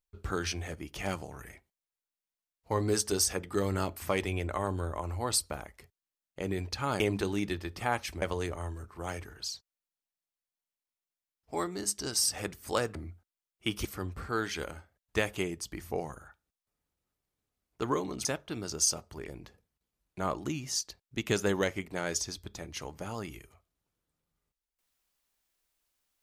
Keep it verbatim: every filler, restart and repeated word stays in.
the Persian heavy cavalry. Hormisdas had grown up fighting in armor on horseback, and in time came to lead a detachment of heavily armored riders. Hormisdas had fled. He came from Persia decades before. The Romans accepted him as a suppliant, not least because they recognized his potential value.